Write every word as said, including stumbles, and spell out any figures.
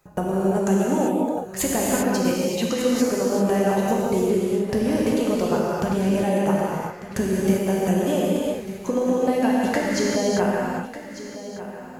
ったものの中にも世界各地で食料不足の問題が起こっているという出来事が取り上げられたという点だったりで、この問題がいかに重大か